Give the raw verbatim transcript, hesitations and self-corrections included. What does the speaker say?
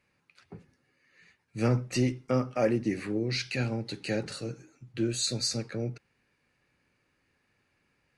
vingt et un allée des Vosges, quarante-quatre, deux cent cinquante